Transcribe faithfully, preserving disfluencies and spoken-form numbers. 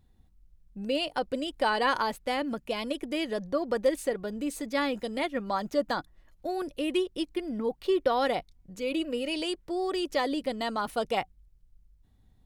में अपनी कारा आस्तै मकैनिक दे रद्दो बदल सरबंधी सुझाएं कन्नै रोमांचत आं। हून एह्दी इक नोखी टौह्र ऐ जेह्ड़ी मेरे लेई पूरी चाल्ली कन्नै माफक ऐ।